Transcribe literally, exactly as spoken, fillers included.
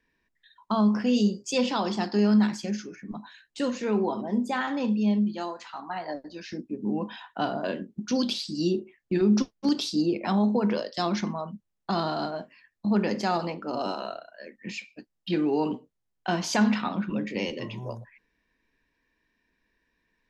哦，可以介绍一下都有哪些属什么？就是我们家那边比较常卖的，就是比如呃猪蹄，比如猪猪蹄，然后或者叫什么呃，或者叫那个什么，比如呃香肠什么之类的这种。哦